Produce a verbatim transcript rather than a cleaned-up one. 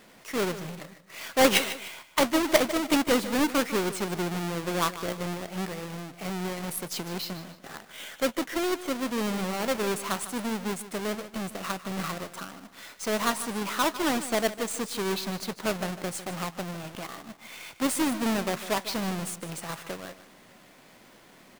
creative leader. Like, I don't, I don't think there's room for creativity when you're reactive and you're angry and, and you're in a situation like that. Like, the creativity in a lot of ways has to be these deliberate things that happen ahead of time. So it has to be, how can I set up this situation to prevent this from happening again? This is then the reflection in the space afterward.